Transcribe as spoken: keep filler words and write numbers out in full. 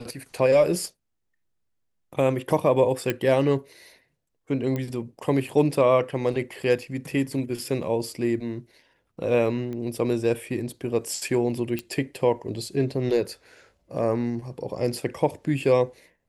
relativ teuer ist. Ähm, ich koche aber auch sehr gerne. Finde irgendwie so, komme ich runter, kann meine Kreativität so ein bisschen ausleben. Ähm, und sammle sehr viel Inspiration so durch TikTok und das Internet. Ähm, habe auch ein, zwei Kochbücher.